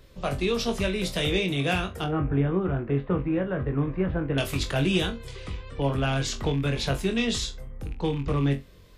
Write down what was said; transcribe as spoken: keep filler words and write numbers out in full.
El Partido Socialista y B N G han ampliado durante estos días las denuncias ante la Fiscalía por las conversaciones comprometidas